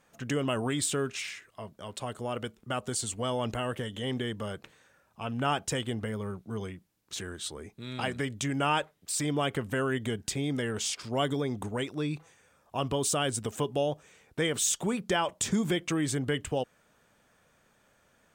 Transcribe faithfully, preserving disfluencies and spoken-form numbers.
After doing my research, I'll, I'll talk a lot a bit about this as well on Power Cat Game Day, but I'm not taking Baylor really seriously. Mm. I, they do not seem like a very good team. They are struggling greatly on both sides of the football. They have squeaked out two victories in Big twelve.